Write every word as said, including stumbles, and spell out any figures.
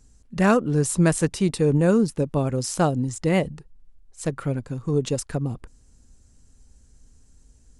"Doubtless Messer Tito knows that Bardo's son is dead," said Kronika, who had just come up.